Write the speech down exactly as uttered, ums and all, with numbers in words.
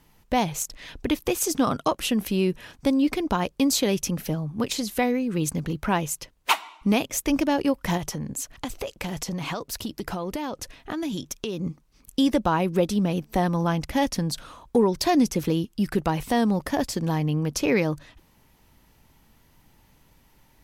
best. But if this is not an option for you, then you can buy insulating film, which is very reasonably priced. Next, think about your curtains. A thick curtain helps keep the cold out and the heat in. Either buy ready-made thermal-lined curtains, or alternatively, you could buy thermal curtain lining material